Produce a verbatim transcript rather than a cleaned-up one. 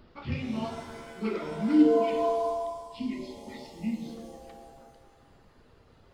I came up with a new way to express music.